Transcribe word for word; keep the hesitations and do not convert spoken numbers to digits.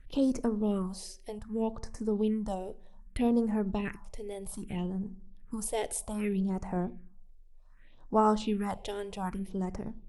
Kate arose and walked to the window, turning her back to Nancy Ellen, who sat staring at her, while she read John Jardine's letter.